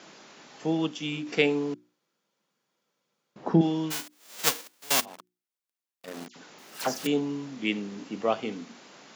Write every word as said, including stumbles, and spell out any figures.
Fuji King, Khoo Seok Hwa, and Hassan bin Ibrahim.